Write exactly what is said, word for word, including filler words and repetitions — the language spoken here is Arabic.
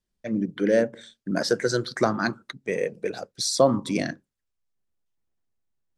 تعمل الدولاب، المقاسات لازم تطلع معاك ب- بال- بالسنتي يعني.